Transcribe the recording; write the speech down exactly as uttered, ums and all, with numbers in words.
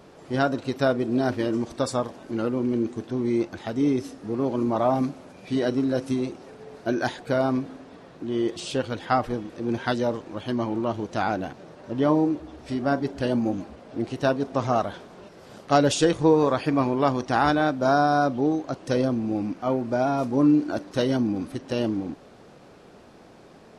في هذا الكتاب النافع المختصر من علوم من كتب الحديث بلوغ المرام في أدلة الأحكام للشيخ الحافظ ابن حجر رحمه الله تعالى. اليوم في باب التيمم من كتاب الطهارة. قال الشيخ رحمه الله تعالى: باب التيمم أو باب التيمم في التيمم.